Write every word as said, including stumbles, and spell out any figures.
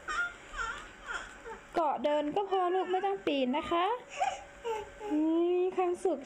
เกาะเดินก็พอลูกไม่ต้องปีนนะคะนี่ความสุข